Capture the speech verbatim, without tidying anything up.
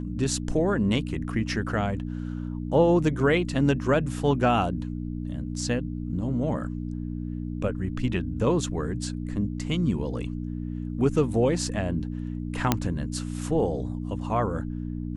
This poor naked creature cried, "Oh, the great and the dreadful God," and said no more, but repeated those words continually, with a voice and countenance full of horror,